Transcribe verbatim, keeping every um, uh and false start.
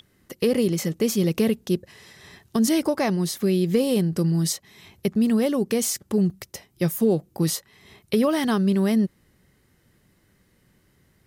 eriliselt esile kerkib, on see kogemus või veendumus, et minu elu keskpunkt ja fookus ei ole enam minu enda